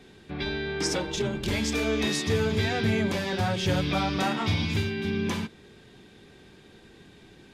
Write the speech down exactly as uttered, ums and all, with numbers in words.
Such a gangster, you still hear me when I shut my mouth.